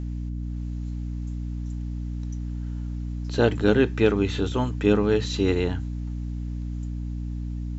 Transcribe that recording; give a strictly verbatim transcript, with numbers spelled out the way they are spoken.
царь горы первый сезон первая серия